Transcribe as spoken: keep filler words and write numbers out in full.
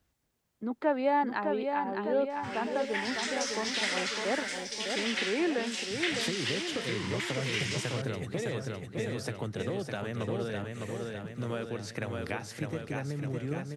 Nunca habían Nunca habi habían habido habían tantas denuncias contra la mujer. Es increíble, increíble. Sí, de hecho, eh, no solamente denuncias contra la mujer, denuncias contra todo. También me acuerdo de, no me acuerdo si era un Gasfiter que también murió.